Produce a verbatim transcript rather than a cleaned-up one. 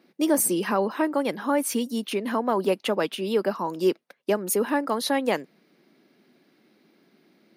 呢個時候，香港人開始以轉口貿易作為主要嘅行業，有唔少香港商人